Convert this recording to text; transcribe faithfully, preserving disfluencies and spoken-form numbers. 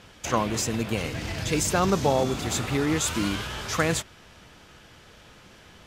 strongest in the game. Chase down the ball with your superior speed, transfer